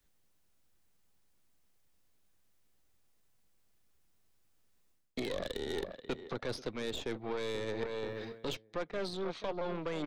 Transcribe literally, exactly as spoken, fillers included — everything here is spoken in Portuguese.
Yeah, yeah, eu por acaso também achei bué. Eles por acaso falam bem